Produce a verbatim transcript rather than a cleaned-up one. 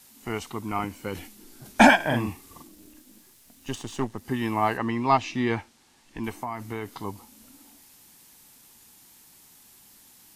First Club nine fed. And just a super pigeon like, I mean last year in the five bird club,